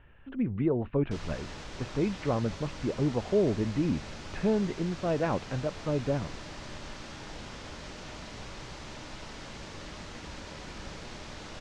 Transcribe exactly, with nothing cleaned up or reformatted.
To be real photoplays, the stage dramas must be overhauled indeed, turned inside out and upside down.